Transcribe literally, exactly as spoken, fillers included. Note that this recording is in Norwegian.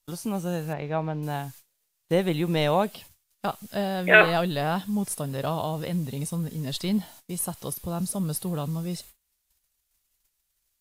Så sier jeg, ja, men det vil jo vi også. Ja, eh, vi er alle motstandere av endring sånn innerst inn. Vi setter oss på de samme stolene når vi